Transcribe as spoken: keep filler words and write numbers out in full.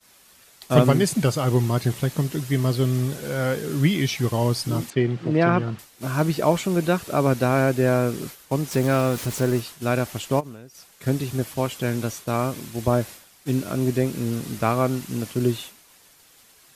Von ähm, wann ist denn das Album, Martin? Vielleicht kommt irgendwie mal so ein äh, Reissue raus nach zehn, fünfzehn ja, Jahren. Ja, habe ich auch schon gedacht, aber da der Frontsänger tatsächlich leider verstorben ist, könnte ich mir vorstellen, dass da, wobei in Angedenken daran natürlich